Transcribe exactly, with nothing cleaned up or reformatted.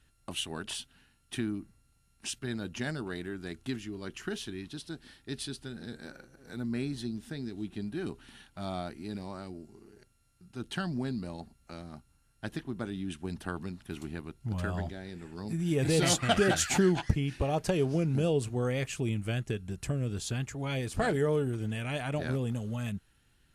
of sorts to spin a generator that gives you electricity. It's just a, it's just a, a, an amazing thing that we can do. Uh, you know, uh, the term windmill, uh, I think we better use wind turbine because we have a, a well, turbine guy in the room. Yeah, that's so. that's true, Pete. But I'll tell you, windmills were actually invented the turn of the century. Well, it's probably yeah. earlier than that. I, I don't yeah. really know when.